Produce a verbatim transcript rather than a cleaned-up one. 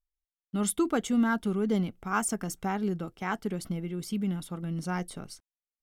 Nors tų pačių metų rudenį pasakas perleido keturios nevyriausybinės organizacijos.